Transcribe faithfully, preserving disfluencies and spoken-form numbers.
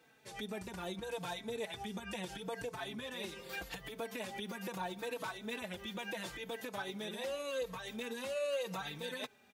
Happy birthday भाई मेरे, भाई मेरे हैप्पी बर्थडे, हैप्पी बर्थडे भाई मेरे, हैप्पी बर्थडे, हैप्पी बर्थडे भाई मेरे, भाई मेरे हैप्पी बर्थडे, हैप्पी बर्थडे भाई मेरे, भाई मेरे, भाई मेरे।